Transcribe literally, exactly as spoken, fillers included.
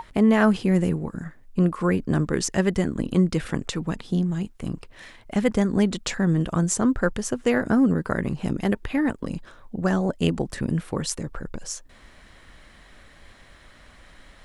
And now here they were, in great numbers, evidently indifferent to what he might think, evidently determined on some purpose of their own regarding him, and apparently well able to enforce their purpose.